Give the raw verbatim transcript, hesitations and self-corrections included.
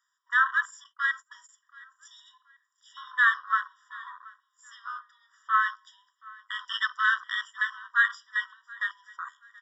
Number sequence is T three nine one four zero two five G and date of birth is nineteen March nineteen ninety-five.